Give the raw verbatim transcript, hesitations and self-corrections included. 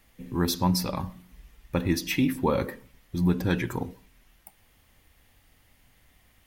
responsa, but his chief work was liturgical.